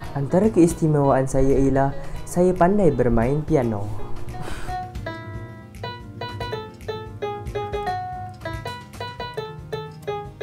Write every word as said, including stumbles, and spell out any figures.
Antara keistimewaan saya ialah saya pandai bermain piano.